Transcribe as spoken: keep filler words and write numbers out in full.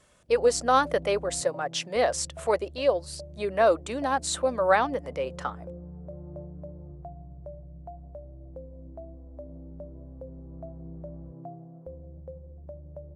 It was not that they were so much missed, for the eels, you know, do not swim around in the daytime.